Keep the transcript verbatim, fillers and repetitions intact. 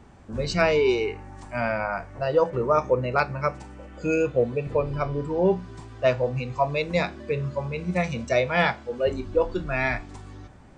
ผมไม่ใช่นายกหรือว่าคนในรัฐนะครับคือผมเป็นคนทำ YouTube แต่ผมเห็นคอมเมนต์เนี่ยเป็นคอมเมนต์ที่น่าเห็นใจมากผมเลยหยิบยกขึ้นมา